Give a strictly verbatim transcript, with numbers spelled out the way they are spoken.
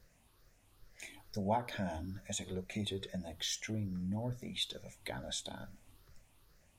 The Wakhan is located in the extreme northeast of Afghanistan.